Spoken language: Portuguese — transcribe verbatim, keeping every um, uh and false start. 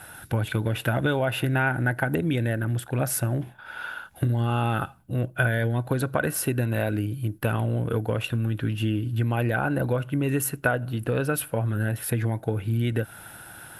esporte que eu gostava, eu achei na, na academia, né? Na musculação, uma, um- é, uma coisa parecida, né? Ali. Então, eu gosto muito de, de malhar, né? Eu gosto de me exercitar de todas as formas, né? Seja uma corrida.